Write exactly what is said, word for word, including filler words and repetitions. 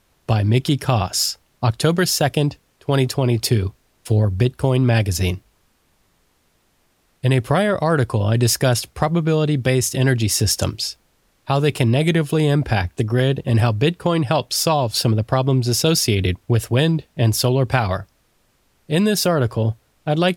by Mickey Koss, October second, twenty twenty-two, for Bitcoin Magazine. In a prior article, I discussed probability-based energy systems, how they can negatively impact the grid, and how Bitcoin helps solve some of the problems associated with wind and solar power. In this article, I'd like